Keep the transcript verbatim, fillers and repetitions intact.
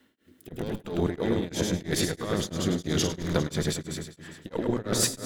ja kulttuuri omien syntiesi ja kansan syntien sovittamiseksi ja uhrasi